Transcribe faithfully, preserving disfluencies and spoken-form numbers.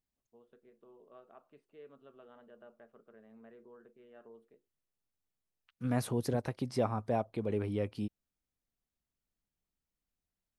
हो सके तो अ, आप किसके मतलब लगाना ज़्यादा प्रेफर कर रहे हैं, मैरीगोल्ड के या रोज़ के? मैं सोच रहा था कि जहाँ पे आपके बड़े भैया की